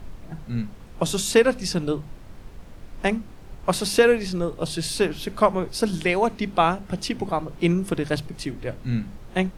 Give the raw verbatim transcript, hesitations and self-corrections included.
Mm. Og så sætter de sig ned. Ikke? Og så sætter de sig ned, og så, så, så, kommer, så laver de bare partiprogrammet inden for det respektive der. Mm. Ikke?